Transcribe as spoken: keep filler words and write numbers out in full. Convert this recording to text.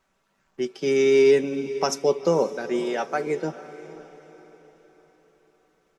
Bikin pas foto dari apa gitu.